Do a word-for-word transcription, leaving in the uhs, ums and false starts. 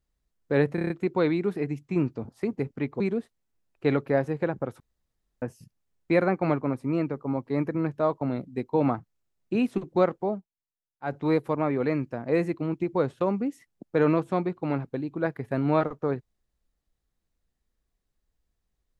Pero este tipo de virus es distinto, ¿sí? Te explico. Virus que lo que hace es que las personas pierdan como el conocimiento, como que entren en un estado como de coma y su cuerpo actúe de forma violenta. Es decir, como un tipo de zombies, pero no zombies como en las películas que están muertos,